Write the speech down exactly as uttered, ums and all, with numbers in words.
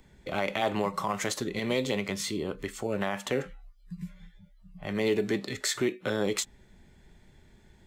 I add more contrast to the image, and you can see a before and after. I made it a bit excre uh, ex